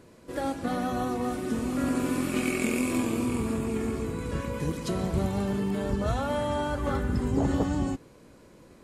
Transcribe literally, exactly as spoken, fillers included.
Tercabarnya marwahku